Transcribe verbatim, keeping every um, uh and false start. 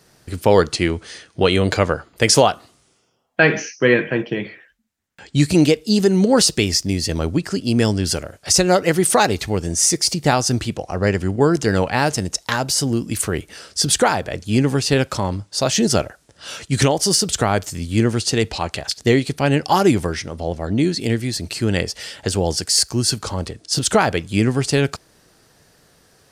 Looking forward to what you uncover. Thanks a lot. Thanks. Brilliant. Thank you. You can get even more space news in my weekly email newsletter. I send it out every Friday to more than sixty thousand people. I write every word, there are no ads, and it's absolutely free. Subscribe at universetoday.com slash newsletter. You can also subscribe to the Universe Today podcast. There you can find an audio version of all of our news, interviews, and Q and A's, as well as exclusive content. Subscribe at universetoday dot com.